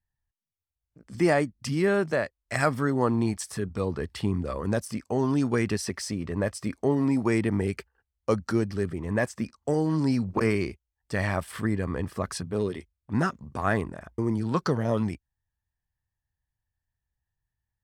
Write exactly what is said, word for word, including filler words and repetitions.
The idea that everyone needs to build a team, though, and that's the only way to succeed, and that's the only way to make a good living, and that's the only way to have freedom and flexibility. I'm not buying that. When you look around the